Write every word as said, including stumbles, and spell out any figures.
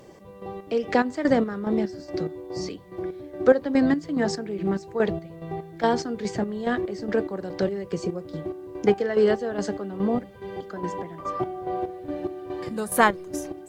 El cáncer de mama me asustó, sí, pero también me enseñó a sonreír más fuerte. Cada sonrisa mía es un recordatorio de que sigo aquí, de que la vida se abraza con amor y con esperanza. Los saltos.